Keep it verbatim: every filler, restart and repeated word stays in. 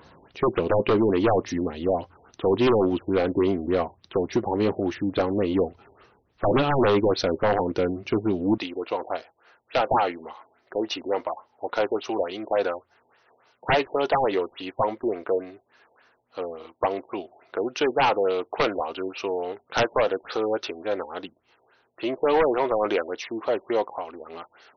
就走到对面的药局买药，走进了五十元点饮料，走去旁边胡须章内用，反正按了一个闪双黄灯，就是无敌的状态。下大雨嘛，可以尽量吧，我开车出来应该的。开车当然有其方便跟呃帮助，可是最大的困扰就是说开出来的车停在哪里。停车位通常有两个区块需要考量啊，